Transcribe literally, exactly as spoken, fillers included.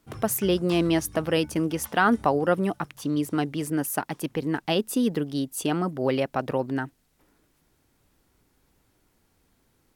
Последнее место в рейтинге стран по уровню оптимизма бизнеса. А теперь на эти и другие темы более подробно.